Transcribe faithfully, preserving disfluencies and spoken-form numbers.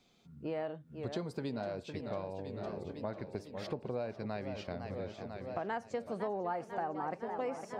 Jer, jer, po čemu ste vi najjači kao marketplace? Što prodajete najviše? Pa nas često zovu lifestyle marketplace,